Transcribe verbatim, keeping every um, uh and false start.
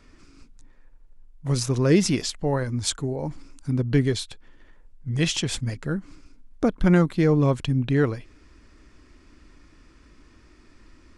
was the laziest boy in the school and the biggest mischief maker, but Pinocchio loved him dearly.